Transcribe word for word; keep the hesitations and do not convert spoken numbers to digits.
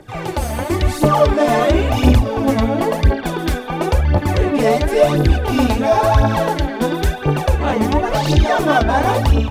Sommet elimu Egete fikira Mayunashia mabaraki